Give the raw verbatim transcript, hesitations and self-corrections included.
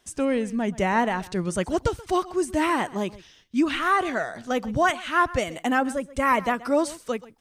story is my dad after was like, what the fuck was that? Like, you had her. Like, what happened? And I was like, Dad, that girl's like